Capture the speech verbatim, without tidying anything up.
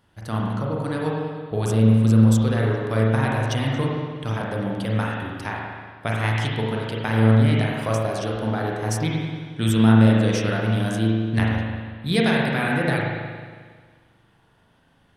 حتی آمریکا بکنه و حوزه نفوذ مسکو در اروپای بعد از جنگ رو تا حد ممکن محدودتر و تاکید بکنه که بیانیه درخواست از ژاپن برای تسلیم لزوما به امضای شوروی نیازی نداره. یه برگه برنده در